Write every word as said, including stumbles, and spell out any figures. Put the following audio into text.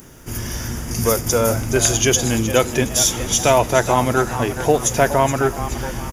But uh, this is just an inductance style tachometer, a pulse tachometer.